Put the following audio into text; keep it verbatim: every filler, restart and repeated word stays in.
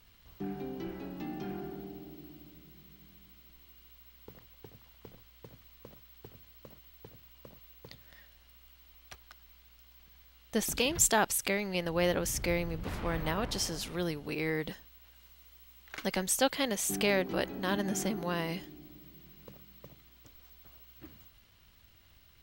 This game stopped scaring me in the way that it was scaring me before, and now it just is really weird. Like, I'm still kind of scared, but not in the same way.